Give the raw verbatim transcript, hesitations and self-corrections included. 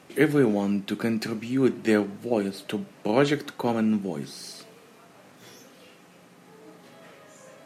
everyone to contribute their voice to Project Common Voice.